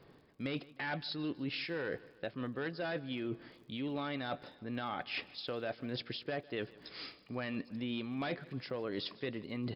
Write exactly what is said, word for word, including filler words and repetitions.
Make absolutely sure that from a bird's eye view, you line up the notch so that from this perspective, when the microcontroller is fitted into